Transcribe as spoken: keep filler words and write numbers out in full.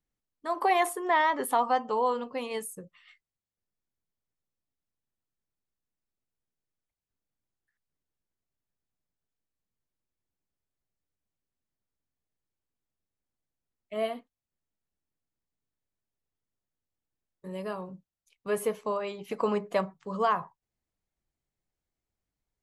Não conheço nada, Salvador, não conheço. É, legal. Você foi, ficou muito tempo por lá?